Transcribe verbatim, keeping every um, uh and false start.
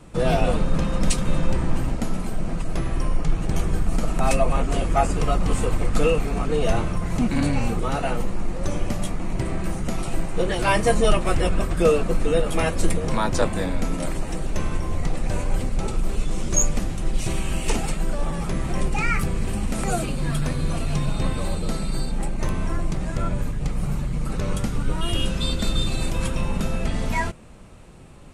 Ya. Kalau ada kasurat tusuk pegel gimana ya? Semarang. Itu nek lancar sih orang pada pegel, pegelnya macet. Macet ya.